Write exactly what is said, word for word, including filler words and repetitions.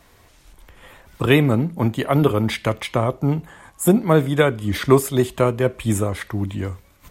Bremen und die anderen Stadtstaaten sind mal wieder die Schlusslichter der PISA-Studie.